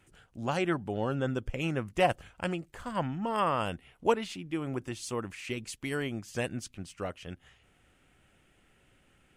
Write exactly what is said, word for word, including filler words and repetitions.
lighter born than the pain of death. I mean, come on. What is she doing with this sort of Shakespearean sentence construction?